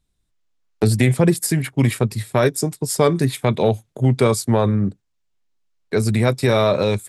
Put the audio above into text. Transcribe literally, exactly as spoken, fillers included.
Also den fand ich ziemlich gut. Ich fand die Fights interessant. Ich fand auch gut, dass man, also die hat ja äh,